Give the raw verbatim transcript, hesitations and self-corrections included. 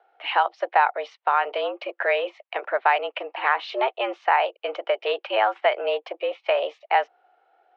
helps about responding to grief and providing compassionate insight into the details that need to be faced as